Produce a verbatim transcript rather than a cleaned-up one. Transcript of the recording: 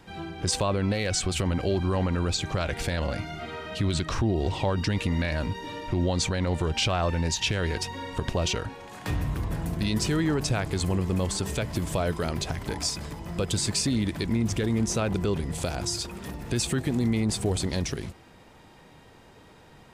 His father Gnaeus was from an old Roman aristocratic family. He was a cruel, hard-drinking man who once ran over a child in his chariot for pleasure. The interior attack is one of the most effective fireground tactics, but to succeed, it means getting inside the building fast. This frequently means forcing entry.